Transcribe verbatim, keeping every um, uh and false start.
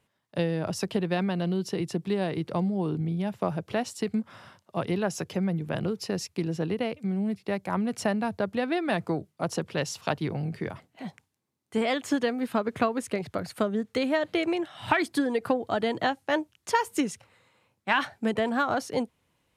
Øh, og så kan det være, at man er nødt til at etablere et område mere for at have plads til dem. Og ellers så kan man jo være nødt til at skille sig lidt af med nogle af de der gamle tanter, der bliver ved med at gå og tage plads fra de unge køer. Ja. Det er altid dem, vi får ved klovbeskæringsboks for at vide, det her, det er min højstydende ko, og den er fantastisk. Ja, men den har også en